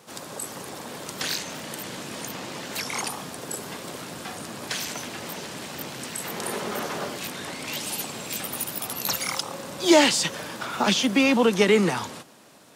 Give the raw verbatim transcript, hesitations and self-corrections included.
Yes! I should be able to get in now.